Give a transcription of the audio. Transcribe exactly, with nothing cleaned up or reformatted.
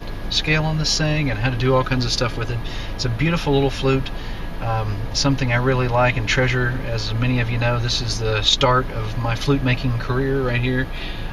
scale on this thing and how to do all kinds of stuff with it. It's a beautiful little flute, um, something I really like and treasure. As many of you know, this is the start of my flute making career right here.